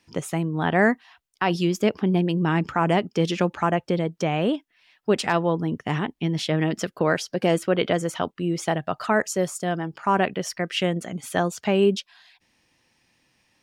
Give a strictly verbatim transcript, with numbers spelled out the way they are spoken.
the same letter. I used it when naming my product, Digital Product in a Day, which I will link that in the show notes, of course, because what it does is help you set up a cart system and product descriptions and sales page.